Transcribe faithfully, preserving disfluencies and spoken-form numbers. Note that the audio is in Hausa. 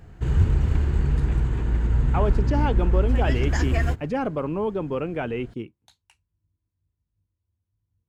A wace jiha Gamborin Gala yake? A jihar Borno Gamborin Gala yake.